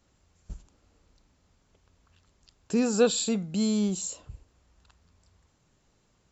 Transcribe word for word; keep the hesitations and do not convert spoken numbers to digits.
ты зашибись